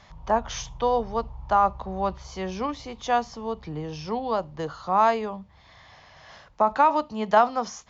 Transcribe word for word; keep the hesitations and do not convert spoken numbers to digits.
Так что вот так вот сижу сейчас, вот лежу, отдыхаю. Пока вот недавно встала.